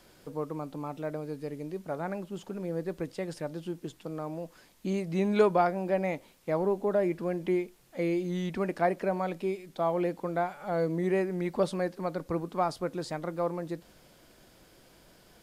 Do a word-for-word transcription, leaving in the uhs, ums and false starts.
పాటు మనతో మాట్లాడడం అయితే జరిగింది. ప్రధానంగా చూసుకుంటే మేమైతే ప్రత్యేక శ్రద్ధ చూపిస్తున్నాము. ఈ దీనిలో భాగంగానే ఎవరు కూడా ఇటువంటి ఈ ఇటువంటి కార్యక్రమాలకి తావు లేకుండా మీరే మీకోసం అయితే మాత్రం ప్రభుత్వ హాస్పిటల్ సెంట్రల్ గవర్నమెంట్